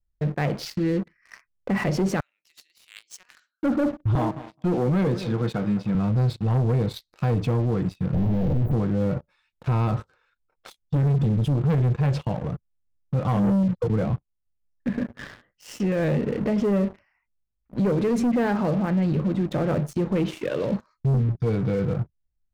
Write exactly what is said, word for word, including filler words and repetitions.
很白痴，但还是想就是学一下。好，就是我妹妹其实会小提琴，然后但是然后我也是，她也教过一些，因为我觉得她有点顶不住，她有点太吵了，啊，受不了。是，但是有这个兴趣爱好的话，那以后就找找机会学咯。嗯，对对的。